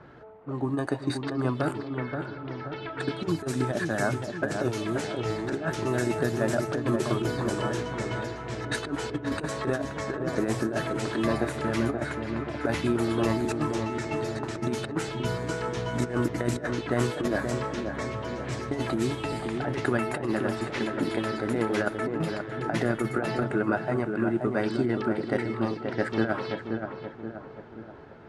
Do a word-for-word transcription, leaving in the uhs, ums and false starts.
Menggunakan sistem yang baru, yang baru, yang baru. Seperti kita lihat sekarang, data ini telah mengalihkan dalam pertemuan covid sembilan belas. Sistem sertifikat sudah yang telah dikenalkan selama bagi mengenali pendidikan dan belajar dan kuliah. Jadi, ada kebaikan dalam sistem pendidikan nasional walaupun ada beberapa kelemahan yang perlu diperbaiki dan perlu kita segera.